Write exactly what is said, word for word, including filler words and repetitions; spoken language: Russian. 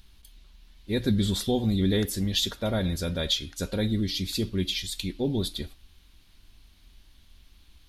И это, безусловно, является межсекторальной задачей, затрагивающей все политические области.